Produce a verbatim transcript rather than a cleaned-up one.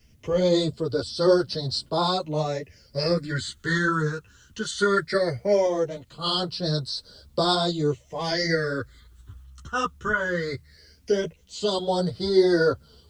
Pray for the searching spotlight of your spirit to search our heart and conscience by your fire. I pray that someone here